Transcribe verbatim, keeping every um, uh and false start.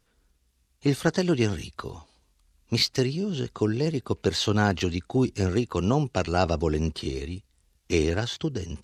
Il fratello di Enrico, misterioso e collerico personaggio di cui Enrico non parlava volentieri, era studente.